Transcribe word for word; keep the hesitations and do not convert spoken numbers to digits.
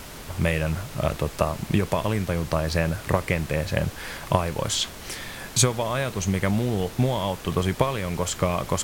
meidän ää, tota, jopa alintajuntaiseen rakenteeseen aivoissa. Se on vaan ajatus, mikä mua auttoi tosi paljon, koska, koska